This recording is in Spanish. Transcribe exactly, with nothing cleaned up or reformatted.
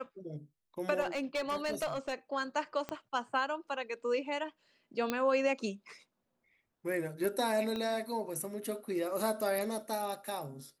como, como Pero ¿en qué momento, cosa. o sea, cuántas cosas pasaron para que tú dijeras, yo me voy de aquí? Bueno, yo todavía no le había como puesto mucho cuidado, o sea, todavía no ataba cabos.